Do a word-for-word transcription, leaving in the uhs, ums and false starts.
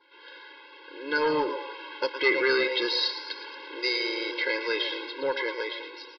No update really, just the translations, more translations.